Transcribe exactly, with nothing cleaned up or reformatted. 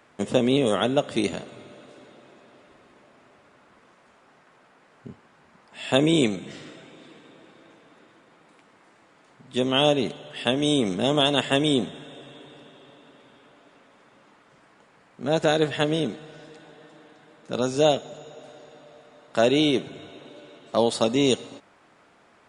من فمه ويعلق فيها. حميم جمعالي حميم، ما معنى حميم؟ ما تعرف حميم؟ رزاق قريب أو صديق.